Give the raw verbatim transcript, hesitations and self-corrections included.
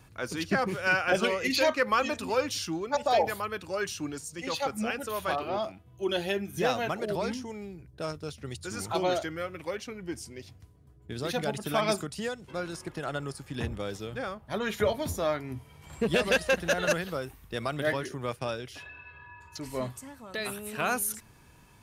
Also ich habe, äh, also, also ich, ich denke, der Mann mit Rollschuhen, ich denke, der Mann mit Rollschuhen ist nicht ich auf Platz eins, aber weit oben. Ohne Helm sehr ja, weit Mann mit oben. Rollschuhen, da, das stimme ich zu. Das ist komisch, den Mann mit Rollschuhen willst du nicht. Wir sollten gar nicht zu lange diskutieren, weil es gibt den anderen nur zu viele Hinweise. Ja. Hallo, ich will auch was sagen. Ja, aber es gibt den anderen nur Hinweise. Der Mann mit ja, Rollschuhen war falsch. Super. Ach, krass.